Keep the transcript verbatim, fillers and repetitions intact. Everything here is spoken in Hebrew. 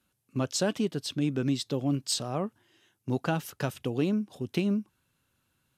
מצאתי את עצמי במסדרון צר, מוקף כפתורים, חוטים